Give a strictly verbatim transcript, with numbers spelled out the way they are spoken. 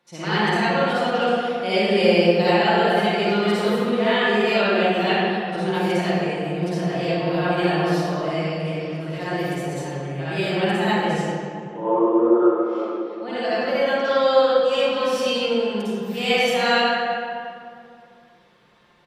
Semanas. Estamos nosotros eh, encargados de hacer que todo esto fluya y de organizar pues, una fiesta que tiene mucha tarea. Como va a venir Alonso, eh, el concejal de fiestas de Salud. Gabriel, buenas tardes. Hola, buenas tardes. Bueno, después de tanto tiempo sin fiesta,